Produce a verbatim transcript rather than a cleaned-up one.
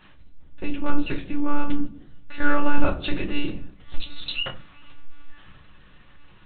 Page one sixty-one, Carolina Chickadee.